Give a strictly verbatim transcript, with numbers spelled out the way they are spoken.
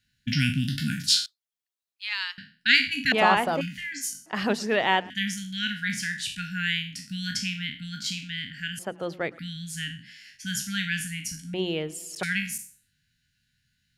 to drop all the plates. Yeah, I think that's yeah, awesome. I, think there's, I was just going to add, there's a lot of research behind goal attainment, goal achievement, how to set those right goals, and so this really resonates with me is starting